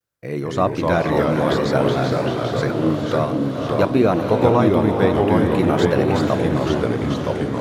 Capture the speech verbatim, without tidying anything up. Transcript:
Ei osaa pitää riemua sisällään, se huutaa, ja pian koko laituri peittyy kinastelemista.